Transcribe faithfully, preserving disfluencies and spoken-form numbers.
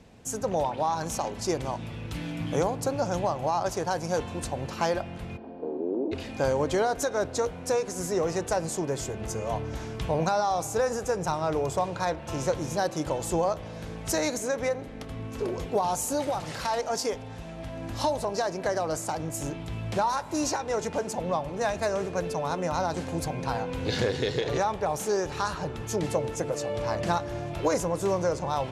是这么晚挖很少见哦。哎呦，真的很晚挖，而且它已经开始铺重胎了。对，我觉得这个就 J X 是有一些战术的选择哦。我们看到十链是正常的，裸双开提升已经在提狗数，而 J X 这边瓦斯晚开，而且后虫下已经盖到了三只。 然后他第一下没有去喷虫卵，我们这样一开始会去喷虫卵，他没有，他拿去铺虫胎啊，这样表示他很注重这个虫胎。那为什么注重这个虫胎？我们